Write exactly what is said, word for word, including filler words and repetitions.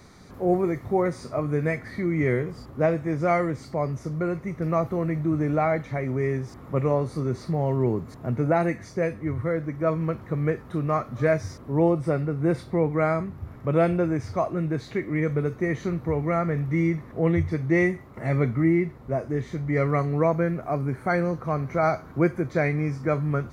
over the course of the next few years that it is our responsibility to not only do the large highways but also the small roads. And to that extent, you've heard the government commit to not just roads under this program, but under the Scotland District Rehabilitation Programme. Indeed, only today I have agreed that there should be a round robin of the final contract with the Chinese government